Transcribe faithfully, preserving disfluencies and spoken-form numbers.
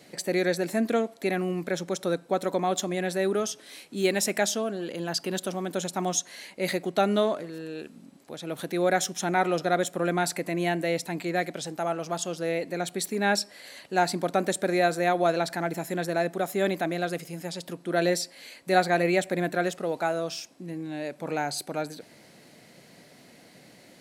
exteriores del centro tienen un presupuesto de cuatro coma ocho millones de euros y en ese caso, en las que en estos momentos estamos ejecutando, el, pues el objetivo era subsanar los graves problemas que tenían de estanqueidad que presentaban los vasos de, de las piscinas, las importantes pérdidas de agua de las canalizaciones de la depuración y también las deficiencias estructurales de las galerías perimetrales provocados en, por las, por las